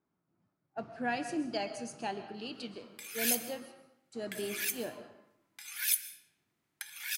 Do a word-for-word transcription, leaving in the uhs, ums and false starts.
A price index is calculated relative to a base year.